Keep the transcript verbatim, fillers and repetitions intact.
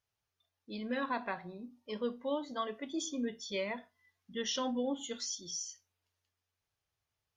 Il meurt à Paris et repose dans le petit cimetière de Chambon-sur-Cisse.